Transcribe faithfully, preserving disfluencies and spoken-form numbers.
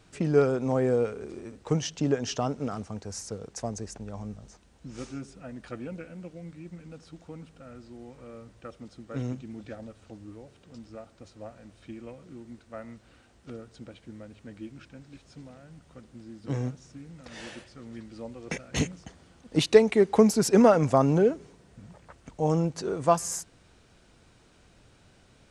Viele neue Kunststile entstanden Anfang des zwanzigsten Jahrhunderts. Wird es eine gravierende Änderung geben in der Zukunft, also dass man zum Beispiel mhm. die Moderne verwirft und sagt, das war ein Fehler, irgendwann äh, zum Beispiel mal nicht mehr gegenständlich zu malen? Konnten Sie sowas mhm. sehen? Also gibt es irgendwie ein besonderes Ereignis? Ich denke, Kunst ist immer im Wandel und was